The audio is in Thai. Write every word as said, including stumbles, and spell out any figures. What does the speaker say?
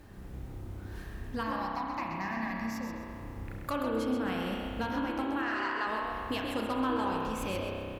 เราต้องแต่งหน้านานที่สุดก็รู้ใช่ไหมแล้วทำไมต้องมาแล้วเนี่ยคนต้องมารออยู่ที่เซต